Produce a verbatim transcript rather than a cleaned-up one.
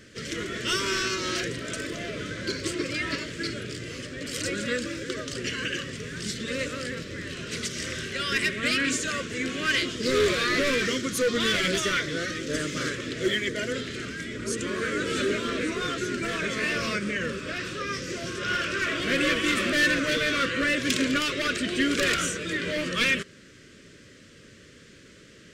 have baby soap. Do you want it? No, no, don't put soap in your eyes. Damn right. Are you any better? On here. Many of these men and women are brave and do not want to do this. I am